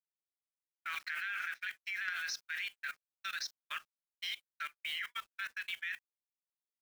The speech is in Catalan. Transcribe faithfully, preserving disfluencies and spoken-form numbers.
el que ara reflectirà l'esperit del món de l'esport i del millor entreteniment.